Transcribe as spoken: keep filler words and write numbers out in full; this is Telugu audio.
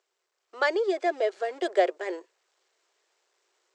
మనియద మెవ్వండు గర్భన్